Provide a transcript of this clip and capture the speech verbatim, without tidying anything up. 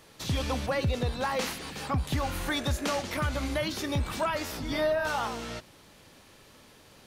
You're the way in the life. I'm guilt-free, there's no condemnation in Christ, yeah.